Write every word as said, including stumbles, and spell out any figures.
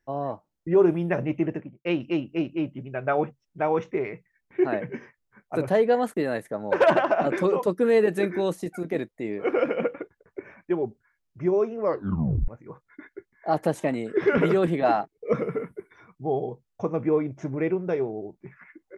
あ夜みんなが寝てるときに、えいえいえいえいってみんな直し、直して、はい。あのタイガーマスクじゃないですか、もう。あと匿名で全行し続けるっていう。でも、病院は、ますよ。あ、確かに、医療費が。もう、この病院潰れるんだよって。